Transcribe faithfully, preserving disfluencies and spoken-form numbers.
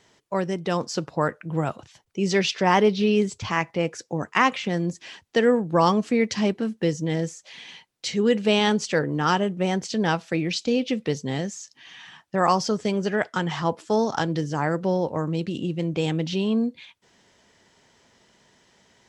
or that don't support growth. These are strategies, tactics, or actions that are wrong for your type of business, too advanced or not advanced enough for your stage of business. There are also things that are unhelpful, undesirable, or maybe even damaging.